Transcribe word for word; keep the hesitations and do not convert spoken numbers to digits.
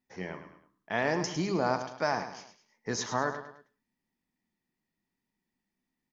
him, and he laughed back. His heart